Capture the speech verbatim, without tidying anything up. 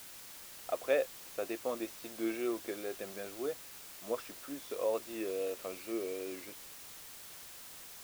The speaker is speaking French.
Après, ça dépend des styles de jeu auxquels tu aimes bien jouer. Moi, je suis plus ordi, enfin, euh, jeu, euh, jeu